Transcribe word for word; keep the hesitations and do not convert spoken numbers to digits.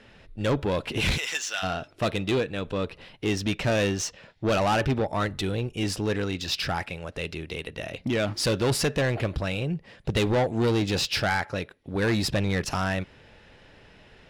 Notebook is uh fucking do it Notebook is because what a lot of people aren't doing is literally just tracking what they do day to day. Yeah. So they'll sit there and complain, but they won't really just track like where are you spending your time.